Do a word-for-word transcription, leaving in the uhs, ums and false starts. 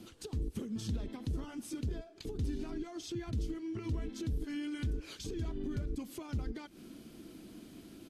Talk French like a France today. Put in her ear, she a tremble when she feel it. She a pray to Father God.